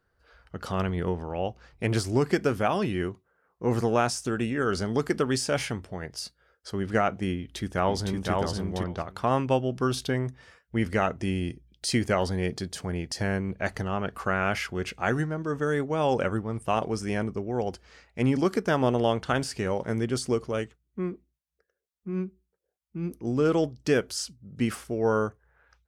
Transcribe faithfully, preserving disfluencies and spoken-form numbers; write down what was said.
economy overall, and just look at the value over the last thirty years and look at the recession points. So we've got the two thousand, two thousand one dot-com bubble bursting. We've got the two thousand eight to twenty ten economic crash, which I remember very well. Everyone thought was the end of the world. And you look at them on a long time scale and they just look like mm, mm, mm, little dips before